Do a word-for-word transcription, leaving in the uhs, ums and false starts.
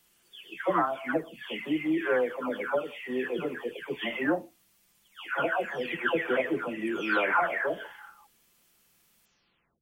طبعا الناس التنفيذي كما ذكرت في جلسه استثنائيه رأسها بشكل رئيسا للحركه